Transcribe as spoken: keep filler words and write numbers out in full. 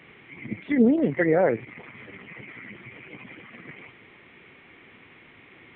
Que mini, tá ligado?